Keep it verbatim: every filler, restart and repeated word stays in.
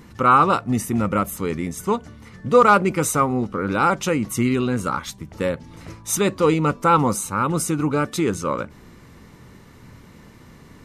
prava, mislim na bratstvo jedinstvo, do radnika samoupravljača i civilne zaštite. Sve to ima tamo, samo se drugačije zove.